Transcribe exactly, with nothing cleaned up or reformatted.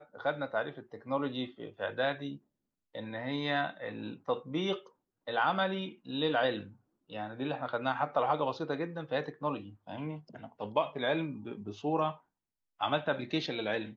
خدنا تعريف التكنولوجي في إعدادي إن هي التطبيق العملي للعلم، يعني دي اللي احنا خدناها حتى لو حاجة بسيطة جدا فهي تكنولوجي، فاهمني؟ أنا طبقت العلم بصورة، عملت ابلكيشن للعلم.